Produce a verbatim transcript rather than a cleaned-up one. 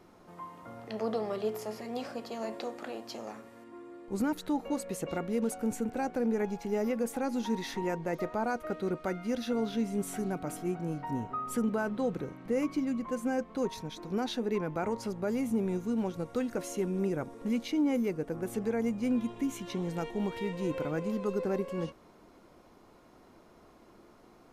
Буду молиться за них и делать добрые дела. Узнав, что у хосписа проблемы с концентраторами, родители Олега сразу же решили отдать аппарат, который поддерживал жизнь сына последние дни. Сын бы одобрил. Да эти люди-то знают точно, что в наше время бороться с болезнями, увы, можно только всем миром. На лечение Олега тогда собирали деньги тысячи незнакомых людей, проводили благотворительные